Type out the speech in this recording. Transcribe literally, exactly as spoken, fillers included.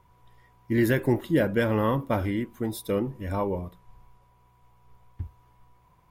Il les accomplit à Berlin, Paris, Princeton et Harvard.